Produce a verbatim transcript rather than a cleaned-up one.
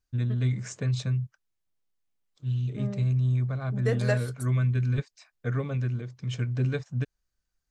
للليج اكستنشن. ايه مم. تاني؟ وبلعب ال- ديد ليفت. الرومان ديد ليفت. الرومان ديد ليفت مش الديد ليفت.